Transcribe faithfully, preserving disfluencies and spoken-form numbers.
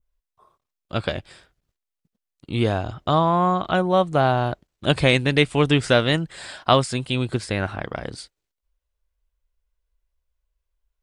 Okay. Yeah. Oh, I love that. Okay, and then day four through seven, I was thinking we could stay in a high rise.